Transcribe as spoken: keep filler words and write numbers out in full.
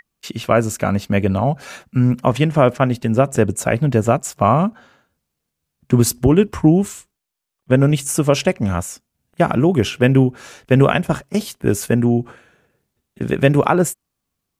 Ich, ich weiß es gar nicht mehr genau. Auf jeden Fall fand ich den Satz sehr bezeichnend. Der Satz war, du bist bulletproof, wenn du nichts zu verstecken hast. Ja, logisch. Wenn du, wenn du einfach echt bist, wenn du, wenn du alles